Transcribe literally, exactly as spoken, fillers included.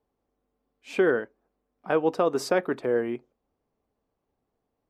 Sure, I will tell the secretary.